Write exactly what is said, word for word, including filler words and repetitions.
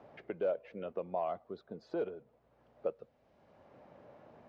production of the mark was considered, but the